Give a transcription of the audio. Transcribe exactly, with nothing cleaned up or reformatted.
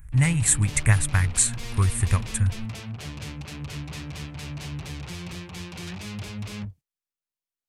"Nay, sweet gas bags," quoth the doctor.